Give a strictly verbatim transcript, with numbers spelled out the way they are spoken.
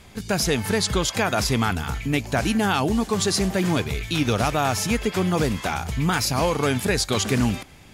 Ofertas en frescos cada semana. Nectarina a uno con sesenta y nueve y dorada a siete con noventa. Más ahorro en frescos que nunca.